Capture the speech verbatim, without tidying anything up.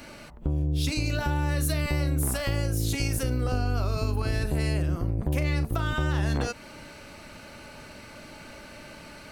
She lies and says she's in love with him. Can't find a